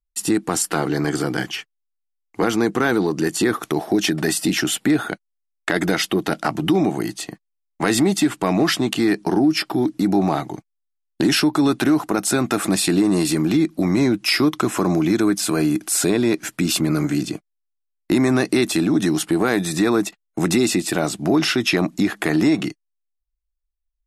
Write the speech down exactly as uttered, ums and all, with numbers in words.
поставленных задач. Важное правило для тех, кто хочет достичь успеха: когда что-то обдумываете, возьмите в помощники ручку и бумагу. Лишь около трех процентов населения Земли умеют четко формулировать свои цели в письменном виде. Именно эти люди успевают сделать в десять раз больше, чем их коллеги,